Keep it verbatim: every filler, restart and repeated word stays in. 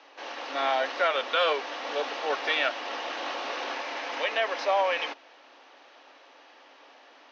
Nah, he caught a doe a little before ten. We never saw any